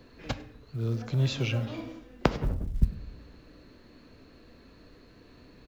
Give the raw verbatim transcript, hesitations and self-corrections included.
Да заткнись уже.